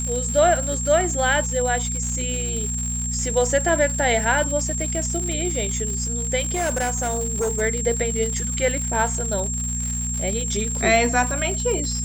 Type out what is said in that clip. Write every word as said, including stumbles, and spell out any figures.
Os do, nos dois lados, eu acho que se, se você tá vendo que tá errado, você tem que assumir, gente. Você não tem que abraçar um governo independente do que ele faça, não. É ridículo. É exatamente isso.